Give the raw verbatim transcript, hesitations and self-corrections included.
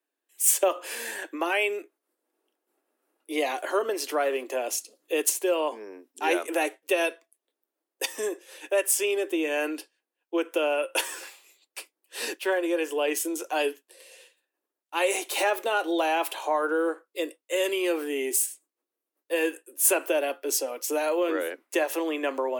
So mine, yeah, Herman's driving test. It's still mm, yeah. I that that that scene at the end with the trying to get his license. I I have not laughed harder in any of these except that episode. So that one's right. definitely number one